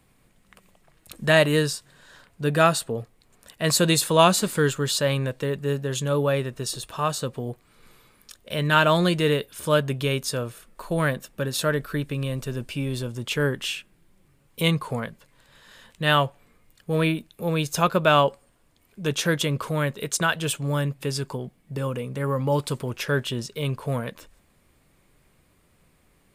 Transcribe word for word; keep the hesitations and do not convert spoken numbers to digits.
That is the gospel. And so these philosophers were saying that there, there, there's no way that this is possible. And not only did it flood the gates of Corinth, but it started creeping into the pews of the church in Corinth. Now, when we when we talk about the church in Corinth, it's not just one physical building. There were multiple churches in Corinth.